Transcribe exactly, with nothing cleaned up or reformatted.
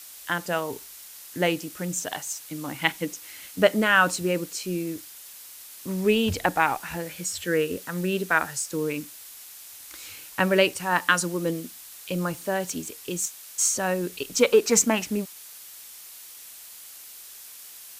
adult lady princess in my head. But now to be able to read about her history and read about her story and relate to her as a woman in my thirties is so, it, it just makes me